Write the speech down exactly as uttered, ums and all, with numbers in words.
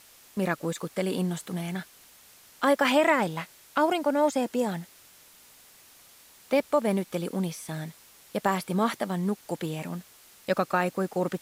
Mira kuiskutteli innostuneena. Aika heräillä. Aurinko nousee pian. Teppo venytteli unissaan ja päästi mahtavan nukkupierun, joka kaikui kurpit